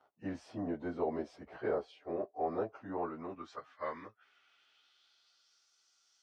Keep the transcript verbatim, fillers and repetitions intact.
Il signe désormais ses créations en incluant le nom de sa femme.